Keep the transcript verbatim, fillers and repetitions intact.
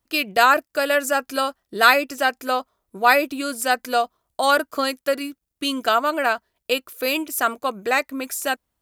की dark colour जातलो light जातलो वायट यूज जातलो ऑर खंय तरी पिंका वांगडा एक फेंट सामको ब्लॅक मिक्स जात